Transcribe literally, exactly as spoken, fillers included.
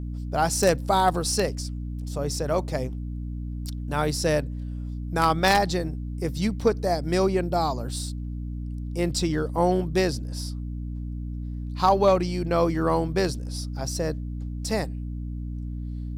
that I said five or six. So he said, okay. Now he said, now imagine if you put that million dollars into your own business. How well do you know your own business? I said ten.